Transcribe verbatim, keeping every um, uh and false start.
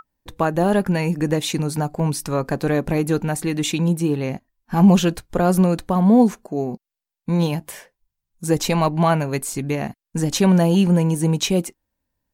Подарок на их годовщину знакомства, которая пройдет на следующей неделе. А может, празднуют помолвку? Нет. Зачем обманывать себя? Зачем наивно не замечать